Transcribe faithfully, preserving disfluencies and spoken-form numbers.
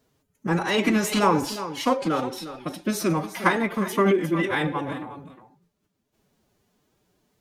Mein eigenes Land, Schottland, hat bisher noch keine Kontrolle über die Einwanderung.